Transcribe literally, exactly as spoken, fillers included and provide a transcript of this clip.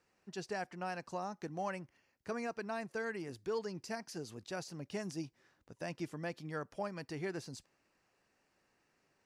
Just after nine o'clock. Good morning. Coming up at nine thirty is Building Texas with Justin McKenzie. But thank you for making your appointment to hear this. Ins-